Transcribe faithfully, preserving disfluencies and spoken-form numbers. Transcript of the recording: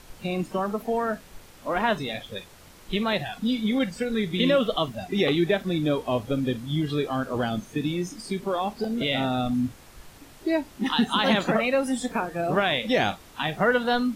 Kane Storm before? Or has he, actually? He might have. You, you would certainly be... He knows of them. Yeah, you definitely know of them. They usually aren't around cities super often. Yeah. Um, yeah. I, I like have tornadoes heard... in Chicago. Right. Yeah. I've heard of them.